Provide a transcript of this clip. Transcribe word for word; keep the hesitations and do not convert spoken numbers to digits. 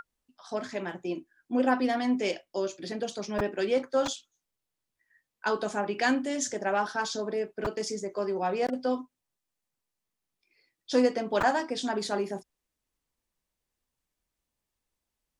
Jorge Martín. Muy rápidamente os presento estos nueve proyectos. Autofabricantes, que trabaja sobre prótesis de código abierto. Soy de temporada, que es una visualización